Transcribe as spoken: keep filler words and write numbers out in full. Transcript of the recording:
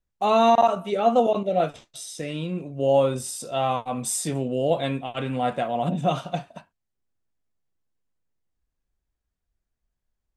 Uh, the other one that I've seen was um Civil War, and I didn't like that one either.